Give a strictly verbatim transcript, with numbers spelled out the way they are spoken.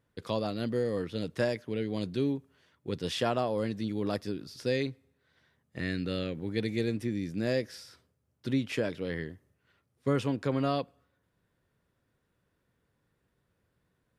to call that number or send a text, whatever you want to do, with a shout out or anything you would like to say. And uh, we're going to get into these next three tracks right here. First one coming up.